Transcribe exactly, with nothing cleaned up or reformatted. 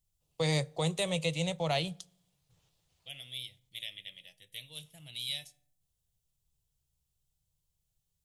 Pues cuénteme qué tiene por ahí. Bueno, mira, mira, mira, mira, te tengo estas manillas